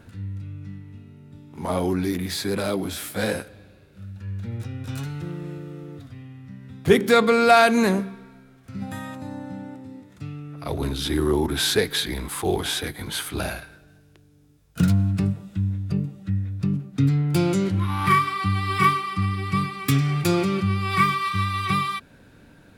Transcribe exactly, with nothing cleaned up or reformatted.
My old lady said I was fat. Picked up a lightning. I went zero to sexy in four seconds flat.